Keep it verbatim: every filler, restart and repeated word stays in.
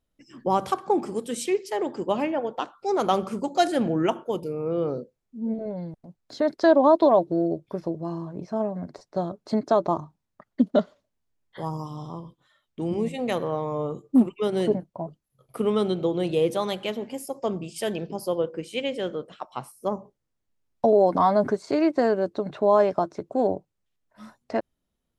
와, 탑콘 그것도 실제로 그거 하려고 땄구나. 난 그것까지는 몰랐거든. 음, 실제로 하더라고. 그래서, 와, 이 사람은 진짜, 진짜다. 와, 너무 음, 신기하다. 음, 그러면은, 그니까. 그러면은 너는 예전에 계속 했었던 미션 임파서블 그 시리즈도 다 봤어? 어, 나는 그 시리즈를 좀 좋아해가지고,